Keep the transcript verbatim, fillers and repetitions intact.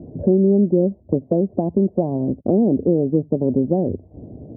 premium gifts to show-stopping flowers, and irresistible desserts.